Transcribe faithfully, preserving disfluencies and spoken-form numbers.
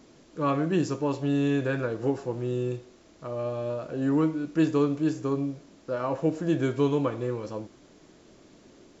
uh maybe he supports me then like vote for me uh you won't please don't please don't like hopefully they don't know my name or some